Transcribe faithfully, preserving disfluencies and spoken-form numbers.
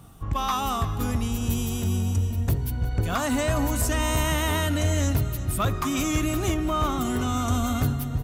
पापनी कहे हुसैन फकीर निमाना